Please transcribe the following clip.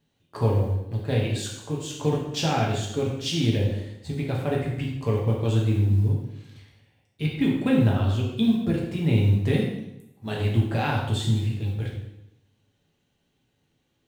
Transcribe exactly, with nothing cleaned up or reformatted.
Piccolo, ok? Sco- scorciare, scorcire, significa fare più piccolo qualcosa di lungo, e più quel naso impertinente, maleducato significa impertinente.